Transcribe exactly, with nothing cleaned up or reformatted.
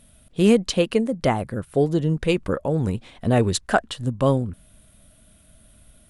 He had taken the dagger, folded in paper only, and I was cut to the bone.